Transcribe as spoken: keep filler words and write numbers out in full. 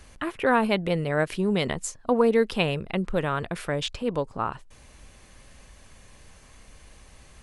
After I had been there a few minutes, a waiter came and put on a fresh tablecloth.